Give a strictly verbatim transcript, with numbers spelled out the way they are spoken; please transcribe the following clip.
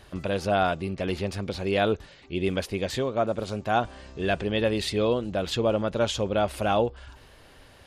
empresa d'intel·ligència empresarial i d'investigació que acaba de presentar la primera edició del seu baròmetre sobre frau.